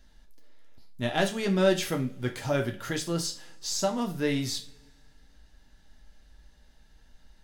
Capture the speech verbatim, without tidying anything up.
Now, as we emerge from the COVID chrysalis, some of these